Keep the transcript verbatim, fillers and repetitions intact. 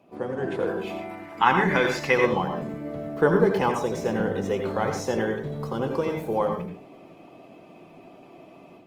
Perimeter Church. I'm your host, Caleb Martin. Perimeter Counseling Center is a Christ-centered, clinically informed